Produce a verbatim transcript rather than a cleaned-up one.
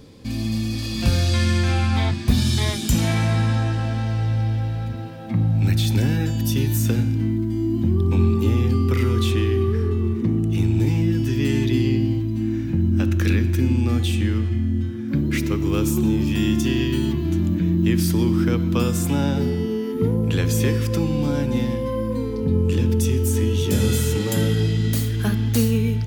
Ночная птица умнее прочих, иные двери открыты ночью, что глаз не видит и вслух опасно. Для всех в тумане, для птицы ясно. А ты